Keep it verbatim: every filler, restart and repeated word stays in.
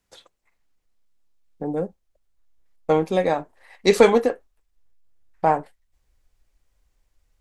entendeu? Foi muito legal. E foi muito. Fala.